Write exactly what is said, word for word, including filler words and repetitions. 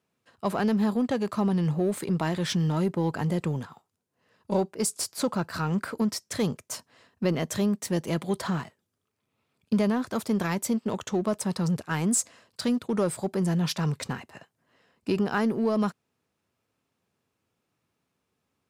auf einem heruntergekommenen Hof im bayerischen Neuburg an der Donau. Rupp ist zuckerkrank und trinkt. Wenn er trinkt, wird er brutal. In der Nacht auf den dreizehnten Oktober zweitausendeins trinkt Rudolf Rupp in seiner Stammkneipe. Gegen ein Uhr macht